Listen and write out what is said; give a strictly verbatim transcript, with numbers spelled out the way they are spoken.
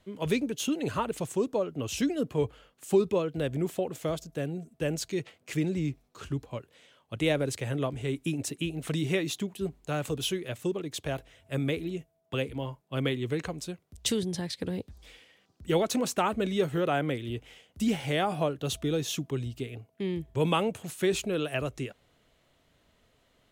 Og hvilken betydning har det for fodbolden og synet på fodbolden, at vi nu får det første dan- danske kvindelige klubhold? Og det er, hvad det skal handle om her i en til en. Fordi her i studiet, der har jeg fået besøg af fodboldekspert Amalie Bremer. Og Amalie, velkommen til. Tusind tak skal du have. Jeg vil godt tænke mig at starte med lige at høre dig, Amalie. De herrehold, der spiller i Superligaen. Mm. Hvor mange professionelle er der der?